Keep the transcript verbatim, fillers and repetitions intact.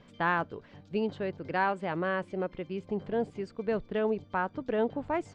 estado. vinte e oito graus é a máxima prevista em Francisco Beltrão e Pato Branco faz